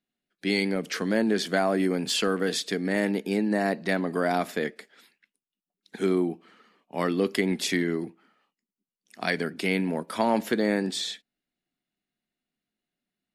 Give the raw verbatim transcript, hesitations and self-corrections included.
being of tremendous value and service to men in that demographic who are looking to either gain more confidence,